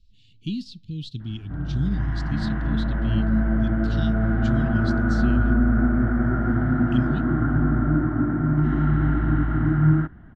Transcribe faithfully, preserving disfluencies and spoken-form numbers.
He's supposed to be a journalist. He's supposed to be the top journalist at C N N. And what